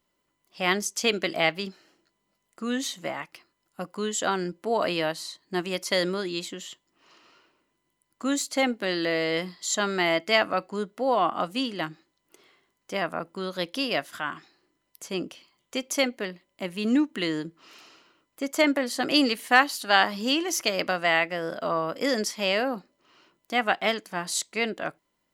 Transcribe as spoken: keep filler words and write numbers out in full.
Herrens tempel er vi, Guds værk, og Guds ånd bor i os, når vi har taget imod Jesus. Guds tempel, øh, som er der, hvor Gud bor og hviler, der hvor Gud regerer fra. Tænk, det tempel er vi nu blevet. Det tempel, som egentlig først var hele skaberværket og Edens have, der hvor alt var skønt og